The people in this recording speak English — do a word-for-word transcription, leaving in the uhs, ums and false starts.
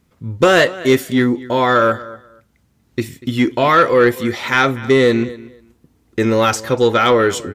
But if you are, if you are, or if you have been in the last couple of hours